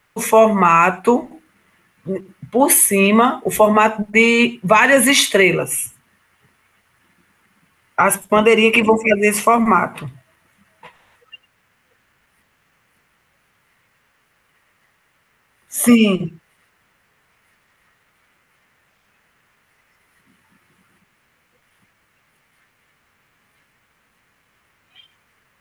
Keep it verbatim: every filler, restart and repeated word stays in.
o formato por cima, o formato de várias estrelas. As bandeirinhas que vão fazer esse formato. Sim,